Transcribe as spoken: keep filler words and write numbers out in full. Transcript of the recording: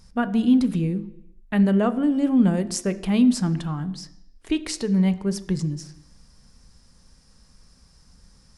But the interview, and the lovely little notes that came sometimes, fixed the necklace business.